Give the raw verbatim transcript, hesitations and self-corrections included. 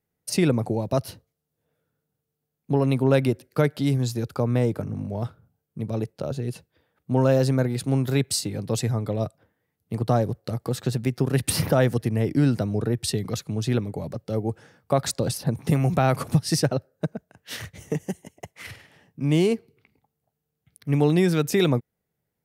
silmäkuopat. Mulla on niinku legit, kaikki ihmiset, jotka on meikannut mua, niin valittaa siitä. Mulla ei esimerkiksi mun ripsi on tosi hankala niinku taivuttaa, koska se vitun ripsi taivutin ei yltä mun ripsiin, koska mun silmäkuopat on joku kaksitoista senttiä mun pääkuopan sisällä. niin. Niin mulla on niin syvät silmäkuopat.